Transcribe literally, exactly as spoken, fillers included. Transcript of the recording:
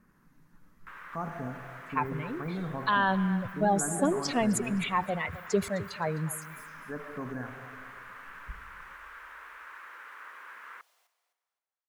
happening. Um, well, sometimes it can happen at different times.